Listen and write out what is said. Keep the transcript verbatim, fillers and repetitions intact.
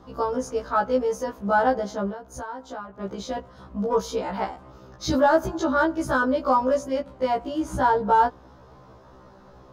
कि कांग्रेस के खाते में सिर्फ बारह दशमलव सात चार प्रतिशत वोट शेयर है। शिवराज सिंह चौहान के सामने कांग्रेस ने तैंतीस साल बाद